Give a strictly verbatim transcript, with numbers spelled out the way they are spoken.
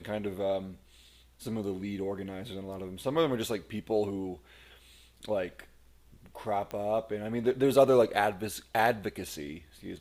kind of um, some of the lead organizers and a lot of them. Some of them are just like people who like crop up, and I mean, there's other like adv- advocacy, excuse